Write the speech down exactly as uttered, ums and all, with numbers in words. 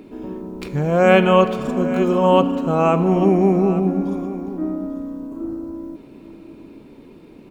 qu'est notre grand amour.